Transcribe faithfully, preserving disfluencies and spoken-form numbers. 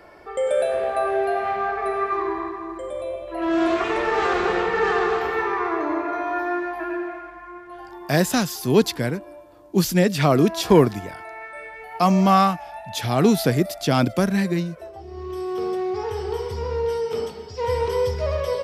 ऐसा सोचकर उसने झाड़ू छोड़ दिया। अम्मा झाड़ू सहित चांद पर रह गई।